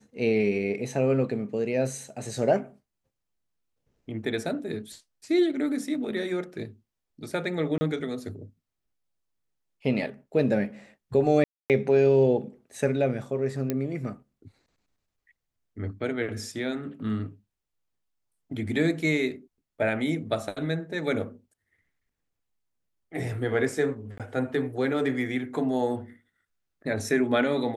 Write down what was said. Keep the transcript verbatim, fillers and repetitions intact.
Eh, ¿es algo en lo que me podrías asesorar? Interesante. Sí, yo creo que sí, podría ayudarte. O sea, tengo alguno que otro consejo. Genial. Cuéntame, ¿cómo es que puedo ser la mejor versión de mí misma? Mejor versión. mm, Yo creo que para mí, basalmente, bueno, eh, me parece bastante bueno dividir como al ser humano